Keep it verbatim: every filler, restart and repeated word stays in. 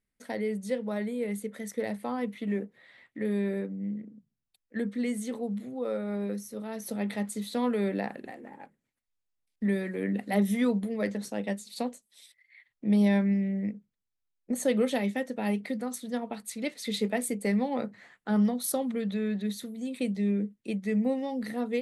allait se dire, bon allez, euh, c'est presque la fin, et puis le, le, hum, le plaisir au bout euh, sera, sera gratifiant, le, la, la, la, le, le- la, la vue au bout, on va dire, sera gratifiante. Mais euh, c'est rigolo, j'arrive pas à te parler que d'un souvenir en particulier, parce que je sais pas, c'est tellement euh, un ensemble de, de souvenirs et de, et de moments gravés